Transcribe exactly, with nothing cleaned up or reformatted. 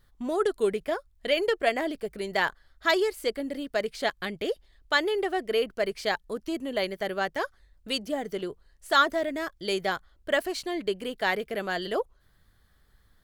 మూడు కూడిక రెండు ప్రణాళిక క్రింద హయ్యర్ సెకండరీ పరీక్ష అంటే పన్నెండవ గ్రేడ్ పరీక్ష ఉత్తీర్ణులైన తరువాత విద్యార్థులు సాధారణ లేదా ప్రొఫెషనల్ డిగ్రీ కార్యక్రమాలలో